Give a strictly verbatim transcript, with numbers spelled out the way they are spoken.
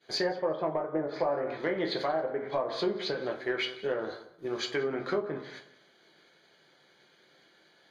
See, that's what I was talking about, it being a slight inconvenience. If I had a big pot of soup sitting up here, uh, you know, stewing and cooking,